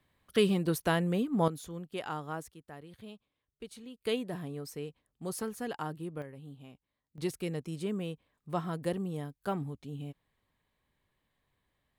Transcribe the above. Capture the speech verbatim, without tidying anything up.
قی ہندوستان میں مانسون کے آغاز کی تاریخیں پچھلی کئی دہائیوں سے مسلسل آگے بڑھ رہی ہیں جس کے نتیجے میں وہاں گرمیاں کم ہوتی ہیں۔